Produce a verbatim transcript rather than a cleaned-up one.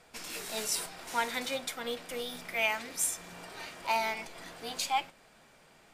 is one hundred twenty-three grams, and we checked